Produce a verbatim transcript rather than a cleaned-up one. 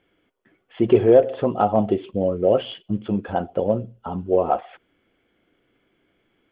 Sie gehört zum Arrondissement Loches und zum Kanton Amboise.